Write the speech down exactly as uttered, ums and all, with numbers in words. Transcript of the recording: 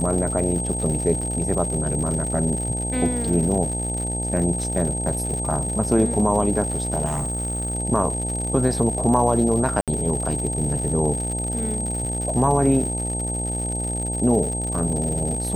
真ん中にちょっと 見せ、見せ場となる真ん中に大きいの、下にちっちゃいのふたつとか、まあ、そういう小回りだとしたら、まあ当然その小回りの中に絵を描いていくんだけど、うん、小回りの、あのー、